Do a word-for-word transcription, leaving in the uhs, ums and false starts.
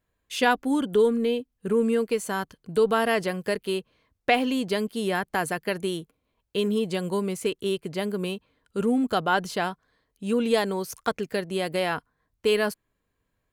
شاپور دوم نے رومیوں کے ساتھ دوبارہ جنگ کرکے پہلی جنگ کی یاد تازہ کردی انہی جنگوں میں سے ایک جنگ میں روم کا بادشاہ یولیانوس قتل کر دیا گیا تیرہ ۔